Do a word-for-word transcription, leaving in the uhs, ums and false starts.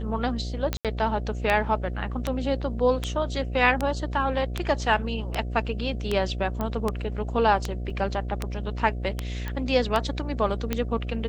মনে হচ্ছিল যে এটা হয়তো ফেয়ার হবে না। এখন তুমি যেহেতু বলছো যে ফেয়ার হয়েছে, তাহলে ঠিক আছে, আমি এক ফাঁকে গিয়ে দিয়ে আসবো। এখনো তো ভোট কেন্দ্র খোলা আছে, বিকাল চারটা পর্যন্ত থাকবে, আমি দিয়ে আসবো। আচ্ছা তুমি বলো, তুমি যে ভোট কেন্দ্রে